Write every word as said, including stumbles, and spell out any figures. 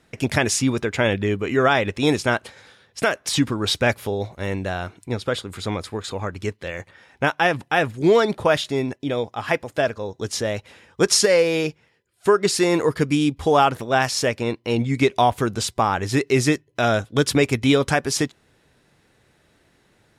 I can kind of see what they're trying to do. But you're right. At the end, it's not it's not super respectful, and uh, you know, especially for someone that's worked so hard to get there. Now, I have I have one question. You know, a hypothetical. Let's say, let's say Ferguson or Khabib pull out at the last second, and you get offered the spot. Is it is it uh, let's make a deal type of situation?